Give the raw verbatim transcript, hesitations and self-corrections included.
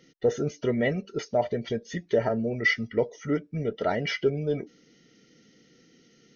Das Instrument ist nach dem Prinzip der harmonischen Blockflöten mit rein stimmenden